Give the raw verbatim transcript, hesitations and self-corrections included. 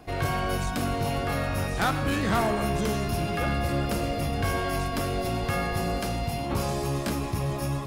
Happy holiday.